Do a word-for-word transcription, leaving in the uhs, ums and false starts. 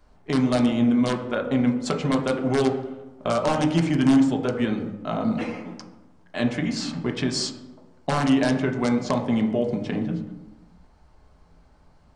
in Lenny in the mode that in such a mode that it will uh, only give you the useful Debian um, entries, which is only entered when something important changes.